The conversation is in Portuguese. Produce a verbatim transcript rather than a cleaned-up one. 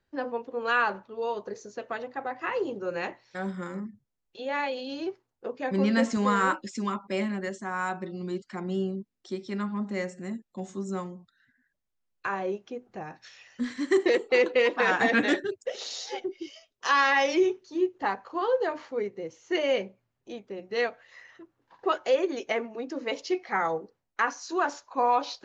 vão para um lado, para o outro, isso você pode acabar caindo, né? Aham. E aí, o que Menina, se uma, aconteceu? se uma perna dessa abre no meio do caminho, o que que não acontece, né? Confusão. Aí que tá. Para. Aí que tá. Quando eu fui descer, entendeu? Qu- Ele é muito vertical. As suas costas